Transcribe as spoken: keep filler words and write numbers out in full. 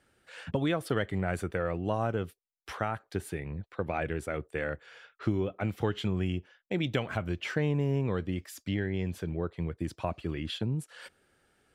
But we also recognize that there are a lot of practicing providers out there who unfortunately maybe don't have the training or the experience in working with these populations.